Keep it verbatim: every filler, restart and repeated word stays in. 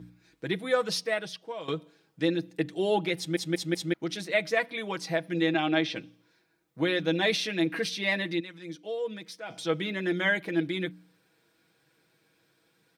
But if we are the status quo, then it, it all gets mixed, mixed, mixed, mixed, which is exactly what's happened in our nation, where the nation and Christianity and everything's all mixed up. So being an American and being a